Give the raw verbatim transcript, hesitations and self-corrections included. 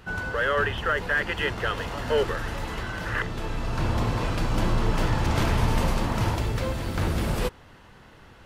Priority strike package incoming. Over.